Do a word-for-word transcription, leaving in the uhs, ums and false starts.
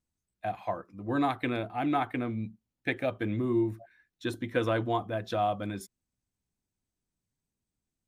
at heart. We're not going to, I'm not going to pick up and move just because I want that job and it's